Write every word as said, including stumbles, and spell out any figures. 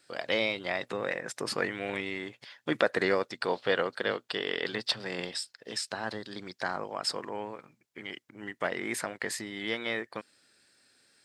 hogareña y todo esto, soy muy, muy patriótico, pero creo que el hecho de es- estar limitado a solo en mi mi país, aunque si bien he